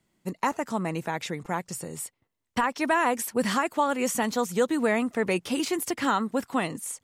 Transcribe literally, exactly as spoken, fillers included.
and ethical manufacturing practices. Pack your bags with high-quality essentials you'll be wearing for vacations to come with Quince.